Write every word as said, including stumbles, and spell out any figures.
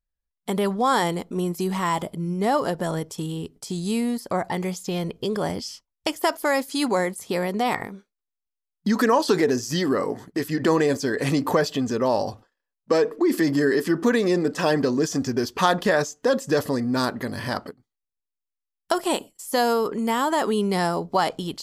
And a one means you had no ability to use or understand English, except for a few words here and there. You can also get a zero if you don't answer any questions at all. But we figure if you're putting in the time to listen to this podcast, that's definitely not going to happen. Okay, so now that we know what each